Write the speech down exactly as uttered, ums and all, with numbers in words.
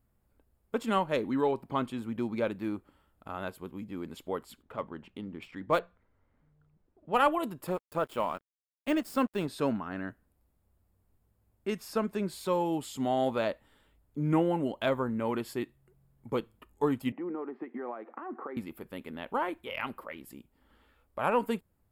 But, you know, hey, we roll with the punches. We do what we got to do. Uh, that's what we do in the sports coverage industry. But what I wanted to t- touch on, and it's something so minor. It's something so small that no one will ever notice it. But, or if you do notice it, you're like, I'm crazy for thinking that, right? Yeah, I'm crazy. But I don't think